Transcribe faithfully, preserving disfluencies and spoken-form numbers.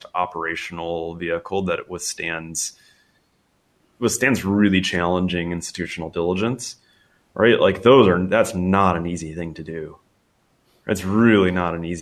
operational vehicle that withstands withstands really challenging institutional diligence, right? Like those are, that's not an easy thing to do. It's really not an easy